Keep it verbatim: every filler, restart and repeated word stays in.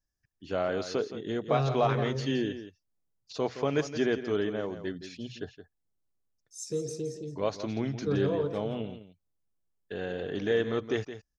Já, eu sou, eu Ah, legal. particularmente sou fã desse diretor aí, né, o David Fincher. Sim, sim, sim. Gosto muito Não, ele é dele, ótimo. então é, ele é meu terceiro